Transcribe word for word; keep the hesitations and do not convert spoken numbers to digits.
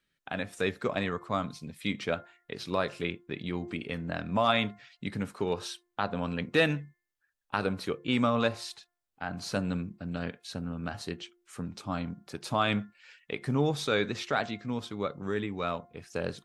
And if they've got any requirements in the future, it's likely that you'll be in their mind. You can, of course, add them on LinkedIn, add them to your email list, and send them a note, send them a message from time to time. It can also, this strategy can also work really well if there's